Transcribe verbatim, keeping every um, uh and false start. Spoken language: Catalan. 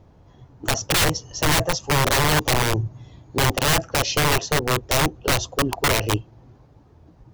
Després s'ha anat esfondrant lentament, mentre ha anat creixent al seu voltant l'escull coral·lí.